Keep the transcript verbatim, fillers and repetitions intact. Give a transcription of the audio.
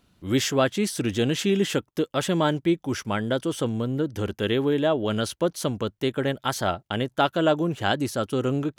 विश्वाची सृजनशील शक्त अशें मानपी कुश्मांडाचो संबंद धर्तरेवयल्या वनस्पत संपत्तेकडेन आसा आनी ताका लागून ह्या दिसाचो रंग